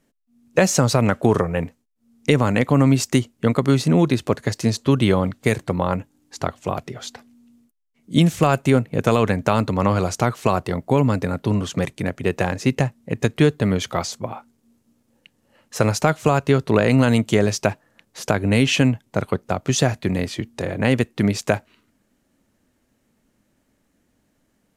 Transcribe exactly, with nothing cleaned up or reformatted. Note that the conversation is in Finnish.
Tässä on Sanna Kurronen, Evan ekonomisti, jonka pyysin uutispodcastin studioon kertomaan stagflaatiosta. Inflaation ja talouden taantuman ohella stagflaation kolmantena tunnusmerkkinä pidetään sitä, että työttömyys kasvaa. Sana stagflaatio tulee englannin kielestä. Stagnation tarkoittaa pysähtyneisyyttä ja näivettymistä.